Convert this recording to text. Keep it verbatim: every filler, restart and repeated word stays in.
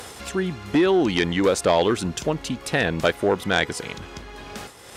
three billion U S dollars in twenty ten by Forbes magazine.